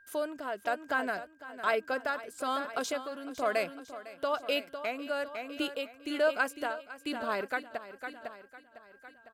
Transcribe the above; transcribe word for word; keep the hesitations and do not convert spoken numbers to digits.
Phone घालतात कानाक, आयकतात सॉंग अशें करून थोडे, तो एक एंगर ती एक तिडक आसता ती भायर काडटा.